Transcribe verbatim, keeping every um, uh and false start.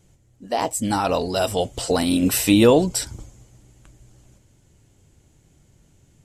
That's not a level playing field.